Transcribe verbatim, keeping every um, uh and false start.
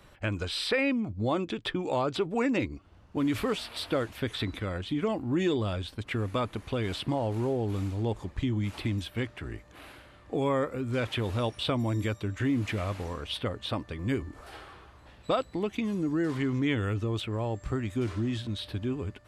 and the same one to two odds of winning. When you first start fixing cars, you don't realize that you're about to play a small role in the local Pee Wee team's victory, or that you'll help someone get their dream job or start something new. But looking in the rearview mirror, those are all pretty good reasons to do it.